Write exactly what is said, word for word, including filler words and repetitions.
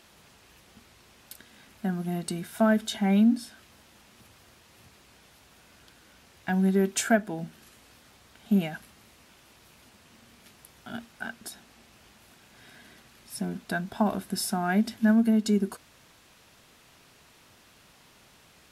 Then we're going to do five chains, and we're going to do a treble here, like that. So we've done part of the side. Now we're going to do the